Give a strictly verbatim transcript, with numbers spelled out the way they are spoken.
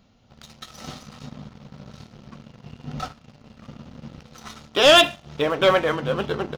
Damn it! Damn it, damn it, damn it, damn it, damn it.